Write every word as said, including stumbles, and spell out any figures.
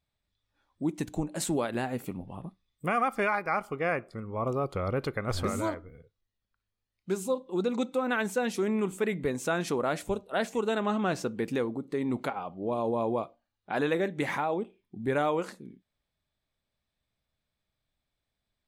وانت تكون أسوأ لاعب في المباراة. ما ما في واحد عارفه قاعد من المباراة ذاته، عريته كان أسوأ لاعب بالضبط. وده اللي قلته أنا عن سانشو، إنه الفرق بين سانشو وراشفورد، راشفورد أنا مهما سبت له وقلت إنه كعب و و و على الأقل بيحاول وبيراوغ